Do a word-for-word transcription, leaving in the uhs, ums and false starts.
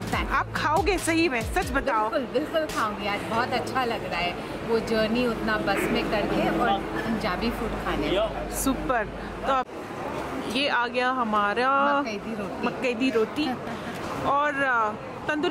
आप खाओगे सही में? सच बताओ। बिल्कुल बिल्कुल खाऊंगी, आज बहुत अच्छा लग रहा है वो जर्नी उतना बस में करके और पंजाबी फूड खाने में। सुपर। तो अब ये आ गया हमारा मक्कई दी रोटी, मक्कई दी रोटी और तंदूरी